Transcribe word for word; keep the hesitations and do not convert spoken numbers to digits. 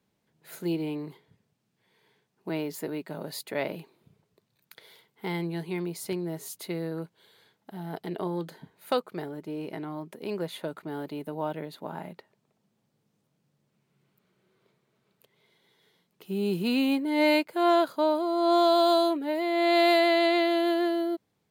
fleeting ways that we go astray. And you'll hear me sing this to uh, an old folk melody, an old English folk melody, The Water is Wide. Ki hine kachomel